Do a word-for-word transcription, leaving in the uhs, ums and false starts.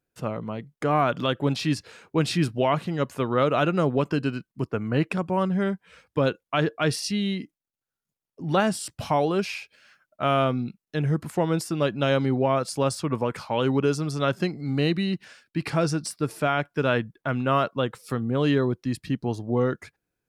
her. My God, like when she's when she's walking up the road, I don't know what they did with the makeup on her, but I I see less polish um in her performance than like Naomi Watts, less sort of like Hollywoodisms. And I think maybe because it's the fact that I am not like familiar with these people's work